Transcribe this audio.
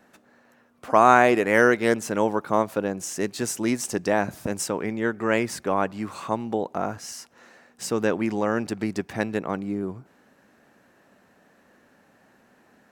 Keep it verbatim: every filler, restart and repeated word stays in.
Pride and arrogance and overconfidence, it just leads to death. And so in your grace, God, you humble us so that we learn to be dependent on you.